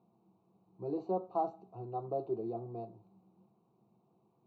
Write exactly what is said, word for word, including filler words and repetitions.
Melissa passed her number to the young man